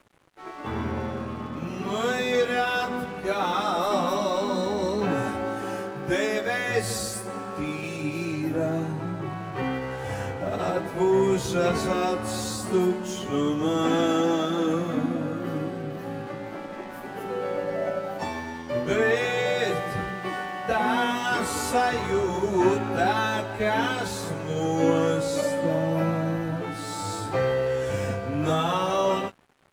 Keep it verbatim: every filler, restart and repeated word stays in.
Pušas tukšumā, bet tā sajūta, kas nostās, nav